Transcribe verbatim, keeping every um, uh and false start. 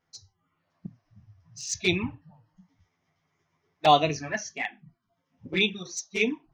skim, the other is known as scan. We need to skim